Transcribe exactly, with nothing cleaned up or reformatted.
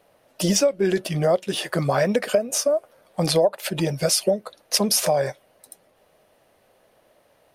Dieser bildet die nördliche Gemeindegrenze und sorgt für die Entwässerung zum Thai.